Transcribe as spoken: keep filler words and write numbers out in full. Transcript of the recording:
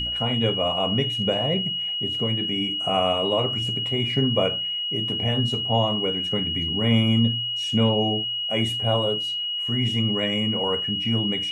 kind of a, a mixed bag. It's going to be uh, a lot of precipitation, but it depends upon whether it's going to be rain, snow, ice pellets, freezing rain, or a congealed mixture.